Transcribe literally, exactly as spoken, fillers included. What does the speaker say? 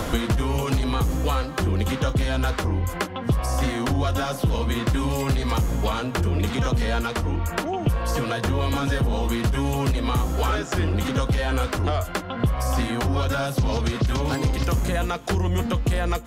We do ni ma one two nikitokea na crew. Si huwa that's what we do ni ma one two nikitokea na crew. Si unajua manze what we do ni ma one two nikitokea na crew. Si huwa that's what we do. Na nikitokea na kuru mi utokea na